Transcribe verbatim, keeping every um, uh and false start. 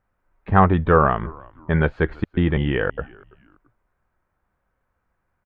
County Durham in the succeeding year.